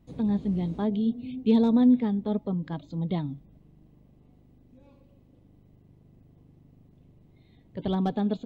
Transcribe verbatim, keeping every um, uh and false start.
setengah sembilan pagi di halaman kantor Pemkab Sumedang. Keterlambatan tersebut